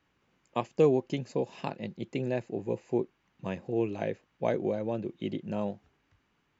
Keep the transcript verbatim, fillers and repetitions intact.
after working so hard and eating leftover food my whole life why would I want to eat IT now